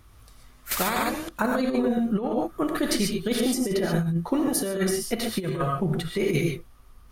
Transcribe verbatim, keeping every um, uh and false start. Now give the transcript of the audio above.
Fragen, Anregungen, Lob und Kritik richten Sie bitte an kundenservice at firma punkt de.